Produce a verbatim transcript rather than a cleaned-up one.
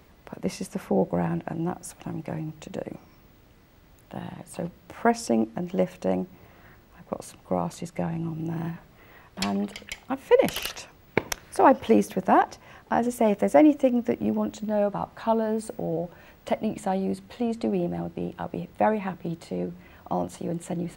But this is the foreground, and that's what I'm going to do. There, so pressing and lifting. I've got some grasses going on there, and I've finished. So I'm pleased with that. As I say, if there's anything that you want to know about colours or techniques I use, please do email me. I'll be very happy to answer you and send you